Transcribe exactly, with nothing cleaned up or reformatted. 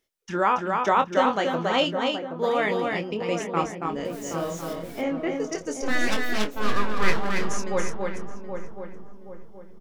drop drop, drop them like a mic mic floor, and I think they stopped on it. So, and this is just a small sports sports sports sports sports.